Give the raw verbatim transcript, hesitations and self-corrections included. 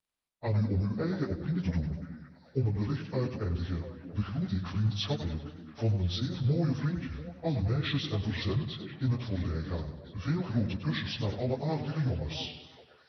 Aan om een eigen opinie te doen. Om een bericht uit te eindigen, begroet ik vriendschappelijk van een zeer mooie vriendje alle meisjes en verzend in het voorbijgaan. Veel grote kusjes naar alle aardige jongens.